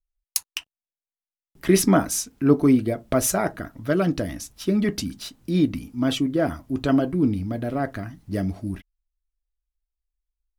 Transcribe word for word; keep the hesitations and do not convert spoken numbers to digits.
Christmas, loko higa, Pasaka, Valentines, chieng' jotich, Idi, Mashujaa, Utamaduni, Madaraka, Jamhuri.